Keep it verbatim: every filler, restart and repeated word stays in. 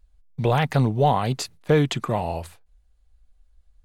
Black and white photograph.